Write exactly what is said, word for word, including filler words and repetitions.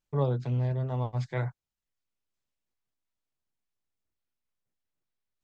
Lo de tener una máscara.